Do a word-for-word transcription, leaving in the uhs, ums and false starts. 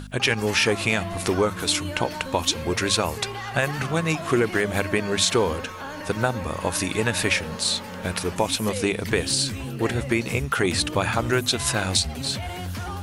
A general shaking up of the workers from top to bottom would result, and when equilibrium had been restored, the number of the inefficients at the bottom of the abyss would have been increased by hundreds of thousands.